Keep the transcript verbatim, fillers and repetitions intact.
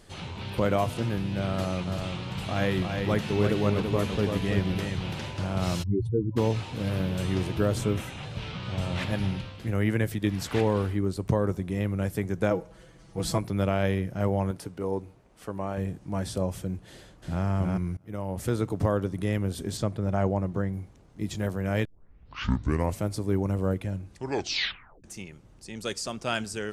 quite often, and um, I, I like the way that Wendell Clark played the game. Um, he was physical, uh, he was aggressive, uh, and you know, even if he didn't score, he was a part of the game, and I think that that was something that I, I wanted to build for my myself. And um, you know, a physical part of the game is, is something that I want to bring each and every night, and offensively whenever I can. What about the team? Seems like sometimes they're